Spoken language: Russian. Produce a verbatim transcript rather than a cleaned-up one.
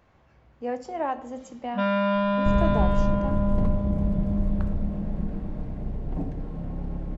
Я очень рада за тебя. Ну что дальше-то?